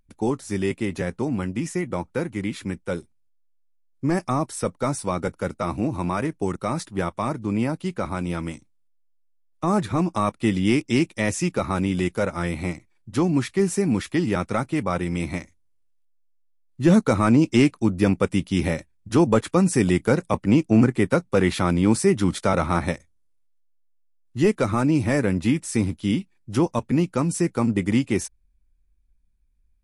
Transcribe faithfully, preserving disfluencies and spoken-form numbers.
Coat जिले के जैतो मंडी से डॉक्टर गिरीश मित्तल। मैं आप सबका स्वागत करता हूं हमारे पॉडकास्ट व्यापार दुनिया की कहानियां में। आज हम आपके लिए एक ऐसी कहानी लेकर आए हैं जो मुश्किल से मुश्किल यात्रा के बारे में है। यह कहानी एक उद्यमपति की है जो बचपन से लेकर अपनी उम्र के तक परेशानियों से जूझता रहा है। ये कहानी है रंजीत सिंह की, जो अपनी कम से कम डिग्री के